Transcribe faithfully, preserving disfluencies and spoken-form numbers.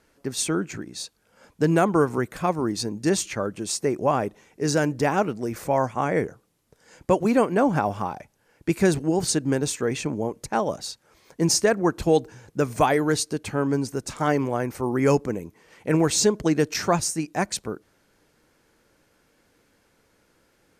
surgeries. The number of recoveries and discharges statewide is undoubtedly far higher. But we don't know how high because Wolf's administration won't tell us. Instead, we're told the virus determines the timeline for reopening, and we're simply to trust the expert.